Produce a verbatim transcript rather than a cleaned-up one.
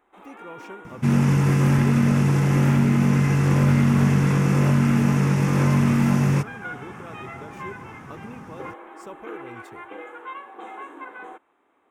સફળ રહી છે.